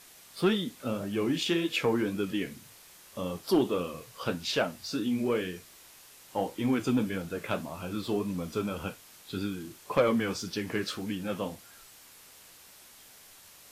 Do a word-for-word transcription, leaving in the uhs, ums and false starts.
所以呃，有一些球员的脸呃做得很像，是因为哦，因为真的没有人在看吗？还是说你们真的很就是快要没有时间可以处理那种